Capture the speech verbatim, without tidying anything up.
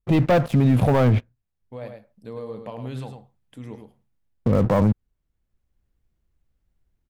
Les pâtes, tu mets du fromage. Ouais, ouais, ouais, parmesan, toujours. Ouais, parmesan.